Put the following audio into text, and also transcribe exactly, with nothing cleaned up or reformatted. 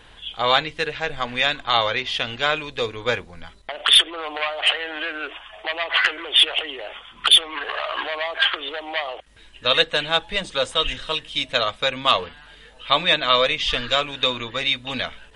ئەوانی تر هەر هەمویان ئاوەرەی شنگال و دەوروبەر بوون. قسم من الرايحين للمناطق المسيحية، قسم مناطق الزمار. دەڵێت تەنها پێنج لە سەدی خەڵکی تەرافەر ماون، هەمویان ئاوەرەی شنگال و دەوروبەری بوونە.